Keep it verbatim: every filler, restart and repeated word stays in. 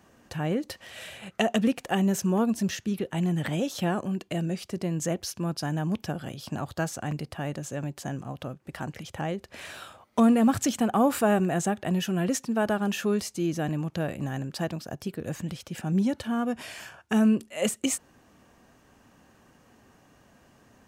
teilt. Er erblickt eines Morgens im Spiegel einen Rächer und er möchte den Selbstmord seiner Mutter rächen. Auch das ein Detail, das er mit seinem Autor bekanntlich teilt. Und er macht sich dann auf, ähm, er sagt, eine Journalistin war daran schuld, die seine Mutter in einem Zeitungsartikel öffentlich diffamiert habe. Ähm, es ist